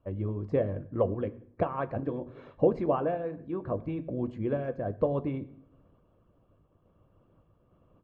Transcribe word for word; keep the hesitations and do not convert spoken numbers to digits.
誒要即係努力加緊，仲好似話咧要求啲僱主咧就係多啲